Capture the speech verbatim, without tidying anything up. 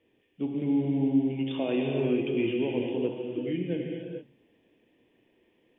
Donc nous, nous travaillons euh, tous les jours pour notre commune.